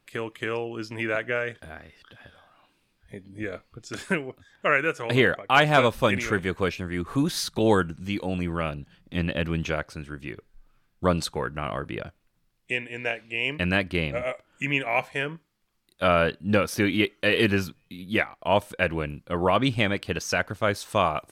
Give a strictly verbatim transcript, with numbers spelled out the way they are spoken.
Kill Kill. Isn't he that guy? I, I don't know. Yeah. It's a, all right, that's all. Here, I have but a fun anyway. trivia question for you. Who scored the only run in Edwin Jackson's review? Run scored, not R B I. In in that game? In that game. Uh, you mean off him? Uh, no, so it is, yeah, off Edwin. Uh, Robbie Hammock hit a sacrifice